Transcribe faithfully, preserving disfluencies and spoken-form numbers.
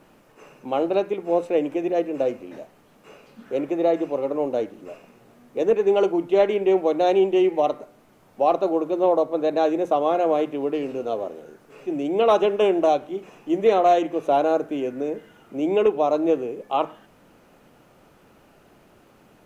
മണ്ഡലത്തിൽ പോസ്റ്റർ എനിക്കെതിരായിട്ടുണ്ടായിട്ടില്ല, എനിക്കെതിരായിട്ട് പ്രകടനം ഉണ്ടായിട്ടില്ല. എന്നിട്ട് നിങ്ങൾ കുറ്റ്യാടിൻ്റെയും പൊന്നാനിൻ്റെയും വാർത്ത വാർത്ത കൊടുക്കുന്നതോടൊപ്പം തന്നെ അതിന് സമാനമായിട്ട് ഇവിടെ ഉണ്ട് എന്നാണ് പറഞ്ഞത്. നിങ്ങൾ അജണ്ട ഉണ്ടാക്കി ഇന്ത്യ ആളായിരിക്കും സ്ഥാനാർത്ഥി എന്ന് നിങ്ങൾ പറഞ്ഞത്